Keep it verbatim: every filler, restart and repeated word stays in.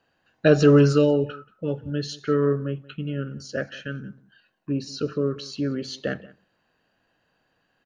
As a result of Mister McKinnon's action, he suffered serious damage.